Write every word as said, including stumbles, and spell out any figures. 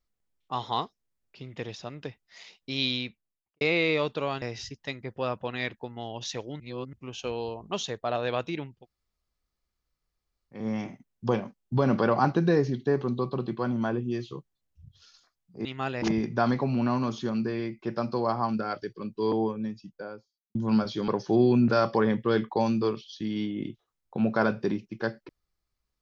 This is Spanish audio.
Ajá, qué interesante. ¿Y qué otros existen que pueda poner como segundo, o incluso, no sé, para debatir un poco? Eh, bueno, bueno, pero antes de decirte de pronto otro tipo de animales y eso, Animales. eh, dame como una noción de qué tanto vas a ahondar. De pronto necesitas información profunda, por ejemplo, del cóndor, si como características